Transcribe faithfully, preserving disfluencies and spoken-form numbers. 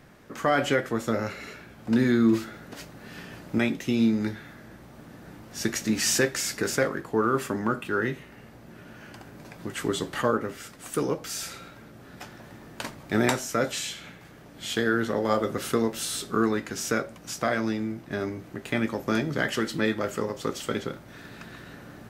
A project with a new nineteen sixty-six cassette recorder from Mercury, which was a part of Philips, and as such shares a lot of the Philips early cassette styling and mechanical things. Actually, it's made by Philips, let's face it.